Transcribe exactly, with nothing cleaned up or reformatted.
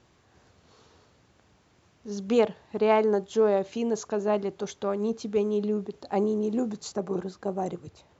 сбер реально джой и афина сказали то что они тебя не любят они не любят с тобой разговаривать